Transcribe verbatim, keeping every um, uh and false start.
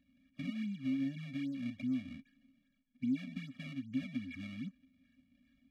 Why in the land are you going? You won't be afraid of bears, will you?